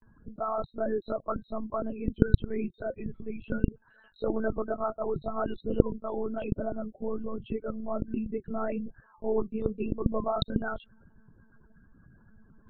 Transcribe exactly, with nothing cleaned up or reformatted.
taas dahil sa pagsampa ng interest rates at inflation. Sa unang pagkakataon sa halos dalawang taon na itala ng CoreLogic ang monthly decline o unti-unting pagbaba sa national